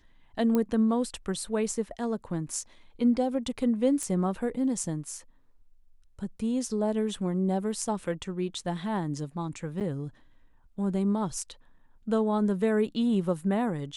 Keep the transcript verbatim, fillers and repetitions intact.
and with the most persuasive eloquence endeavored to convince him of her innocence. But these letters were never suffered to reach the hands of Montraville, or they must, though on the very eve of marriage,